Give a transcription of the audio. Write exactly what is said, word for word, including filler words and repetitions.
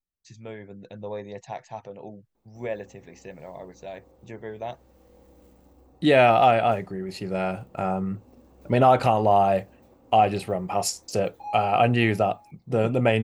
his move and, and the way the attacks happen are all relatively similar, I would say. Do you agree with that? Yeah, I, I agree with you there. Um, I mean, I can't lie. I just run past it. Uh, I knew that the, the main